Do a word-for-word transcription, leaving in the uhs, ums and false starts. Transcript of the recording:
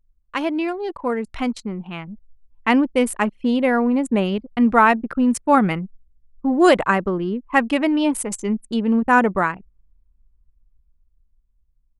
I had nearly a quarter's pension in hand, and with this I feed Arowhena's maid and bribe the Queen's foreman, who would, I believe, have given me assistance even without a bribe.